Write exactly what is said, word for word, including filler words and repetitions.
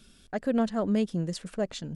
I could not help making this reflection.